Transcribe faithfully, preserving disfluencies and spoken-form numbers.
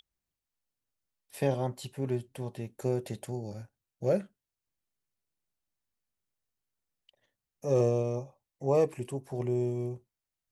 Faire un petit peu le tour des côtes et tout, ouais. Ouais? Euh, ouais, plutôt pour le,